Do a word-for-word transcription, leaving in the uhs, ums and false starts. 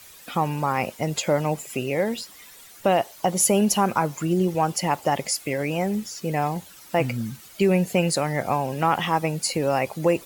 overcome my internal fears. But at the same time, I really want to have that experience, you know, like mm-hmm. doing things on your own, not having to like wait